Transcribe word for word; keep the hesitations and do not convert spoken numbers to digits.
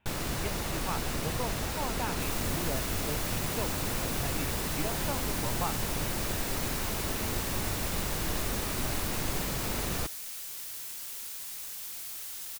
这样计划能够扩大给族人跟民众的参与，提高少子文化。